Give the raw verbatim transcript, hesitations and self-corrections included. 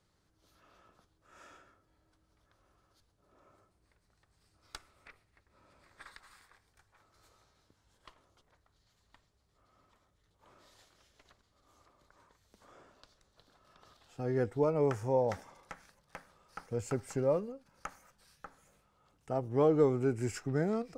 So I get one over four plus epsilon, times log of the discriminant,